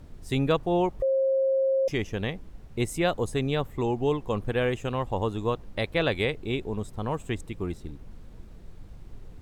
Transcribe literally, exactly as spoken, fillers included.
Singapore এছ'চিয়েশ্যনে Asia অচেনিয়া floorball কনফেডাৰেশ্যনৰ সহযোগত একেলগে এই অনুষ্ঠানৰ সৃষ্টি কৰিছিল।